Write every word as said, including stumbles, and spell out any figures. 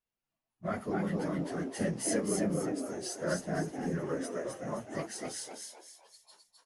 Michael went on to attend several universities, starting at the University of North Texas.